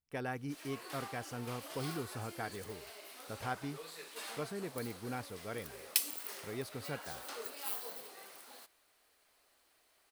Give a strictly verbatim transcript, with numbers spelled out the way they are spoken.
का लागि एक अर्कासँग पहिलो सहकार्य हो, तथापि कसैले पनि गुनासो गरेन र यसको सट्टा